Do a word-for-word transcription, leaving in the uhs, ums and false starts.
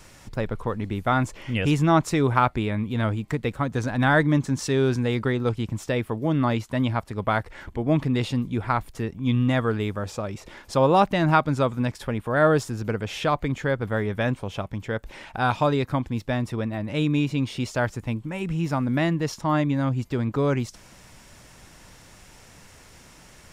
played by Courtney B. Vance. Yes. He's not too happy, and you know he could. They there's an argument ensues, and they agree. Look, you can stay for one night, then you have to go back. But one condition: you have to, you never leave our site. So a lot then happens over the next twenty-four hours. There's a bit of a shopping trip, a very eventful shopping trip. Uh, Holly accompanies Ben to an N A meeting. She starts to think maybe he's on the mend this time. You know, he's doing good. He's